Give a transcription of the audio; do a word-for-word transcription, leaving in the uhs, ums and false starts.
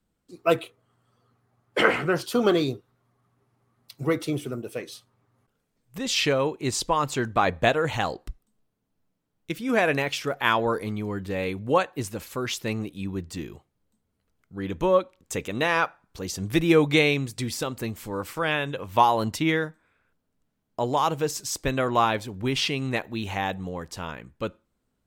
like there's too many great teams for them to face. This show is sponsored by BetterHelp. If you had an extra hour in your day, what is the first thing that you would do? Read a book, take a nap, play some video games, do something for a friend, volunteer. A lot of us spend our lives wishing that we had more time, but